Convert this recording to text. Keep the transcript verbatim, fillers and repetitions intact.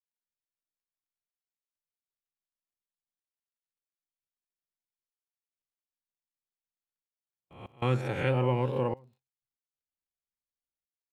اه، انت تخيل اربع مرات ورا بعض.